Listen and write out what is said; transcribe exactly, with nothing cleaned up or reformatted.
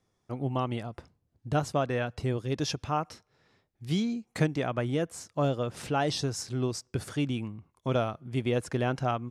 Umami ab. Das war der theoretische Part. Wie könnt ihr aber jetzt eure Fleischeslust befriedigen? Oder wie wir jetzt gelernt haben,